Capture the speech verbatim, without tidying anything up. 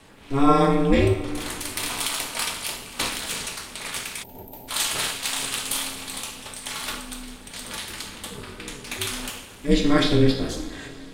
Mommy. Ich möchte nicht das.